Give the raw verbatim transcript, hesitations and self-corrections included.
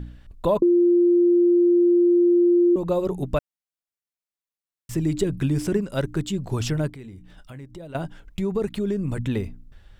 रोगावर उपाय पेनिसिलिनच्या ग्लिसरीन अर्कची घोषणा केली आणि त्याला ट्यूबरक्युलिन म्हटले.